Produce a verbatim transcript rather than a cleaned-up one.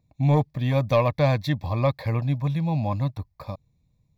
ମୋ' ପ୍ରିୟ ଦଳଟା ଆଜି ଭଲ ଖେଳୁନି ବୋଲି ମୋ' ମନ ଦୁଃଖ ।